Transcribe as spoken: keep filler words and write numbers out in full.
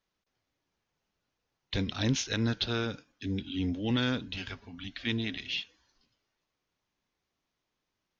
Denn einst endete in Limone die Republik Venedig.